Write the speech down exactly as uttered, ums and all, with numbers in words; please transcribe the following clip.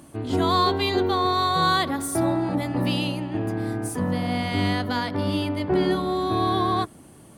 Jag vill vara som en vind, sväva i det blå.